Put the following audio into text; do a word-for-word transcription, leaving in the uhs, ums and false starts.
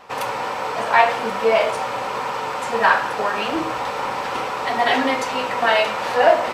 if I can get to that cording. And then I'm going to take my hook